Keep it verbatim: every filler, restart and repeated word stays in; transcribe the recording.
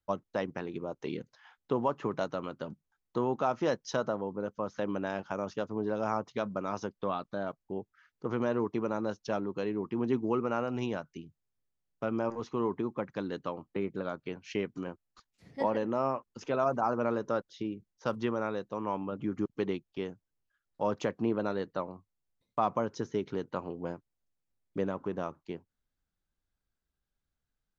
बहुत टाइम पहले की बात है ये। तो बहुत छोटा था मैं तब। तो वो काफी अच्छा था, वो मैंने फर्स्ट टाइम बनाया खाना। उसके बाद फिर मुझे लगा हाँ ठीक है, आप बना सकते हो, आता है आपको। तो फिर मैं रोटी बनाना चालू करी। रोटी मुझे गोल बनाना नहीं आती, पर मैं उसको रोटी को कट कर लेता हूँ प्लेट लगा के शेप में। और है ना, उसके अलावा दाल बना लेता हूँ, अच्छी सब्जी बना लेता हूँ नॉर्मल यूट्यूब पे देख के, और चटनी बना लेता हूँ, पापड़ अच्छे सेक लेता हूँ मैं बिना कोई दाग के।